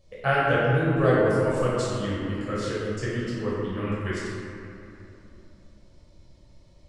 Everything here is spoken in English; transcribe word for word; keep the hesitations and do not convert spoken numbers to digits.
And that no bribe was offered to you because your integrity was beyond question.